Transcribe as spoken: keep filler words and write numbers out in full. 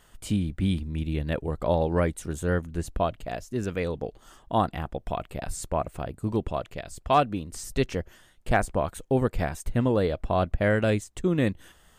T B Media Network. All rights reserved. This podcast is available on Apple Podcasts, Spotify, Google Podcasts, Podbean, Stitcher, Castbox, Overcast, Himalaya, Pod Paradise, TuneIn,